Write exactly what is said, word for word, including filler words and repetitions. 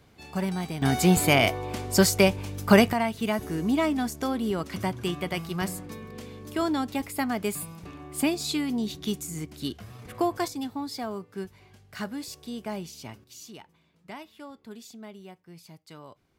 これまでの人生、そしてこれから開く未来のストーリーを語っていただきます。今日のお客様です。先週に引き続き福岡市に本社を置く株式会社キシア代表取締役社長